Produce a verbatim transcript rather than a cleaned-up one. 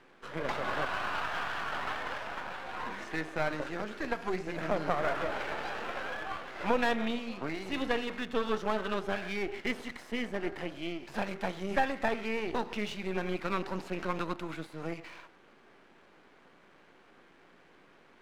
C'est ça, allez-y, rajoutez de la poésie. Mon ami, oui. Si vous alliez plutôt rejoindre nos alliés, et succès à les tailler. Vous allez tailler? Vous allez tailler. Ok, j'y vais, mamie, quand dans trente-cinq ans de retour je serai...